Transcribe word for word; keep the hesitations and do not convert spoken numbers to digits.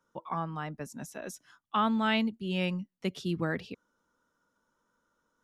online businesses. Online being the key word here.